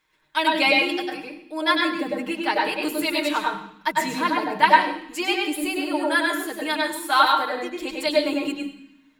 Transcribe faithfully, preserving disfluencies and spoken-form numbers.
ਅਣਗਹਿਲੀ ਅਤੇ ਉਹਨਾਂ ਦੀ ਗੰਦਗੀ ਕਰਕੇ ਗੁੱਸੇ ਵਿੱਚ ਹਾਂ। ਅਜਿਹਾ ਲੱਗਦਾ ਹੈ ਜਿਵੇਂ ਕਿਸੇ ਨੇ ਉਹਨਾਂ ਨੂੰ ਸਦੀਆਂ ਤੋਂ ਸਾਫ਼ ਕਰਨ ਦੀ ਖੇਚਲ ਨਹੀਂ ਕੀਤੀ।